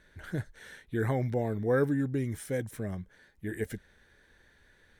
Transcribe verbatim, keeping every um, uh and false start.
your home barn, wherever you're being fed from. You're, if it,